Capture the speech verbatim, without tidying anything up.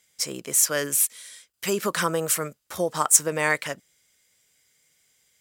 This was people coming from poor parts of America.